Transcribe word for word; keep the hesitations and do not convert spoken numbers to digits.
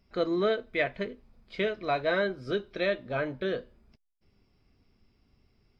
قلعہ پٮ۪ٹھٕ چھِ لگان زٕ ترٛےٚ گھنٹہٕ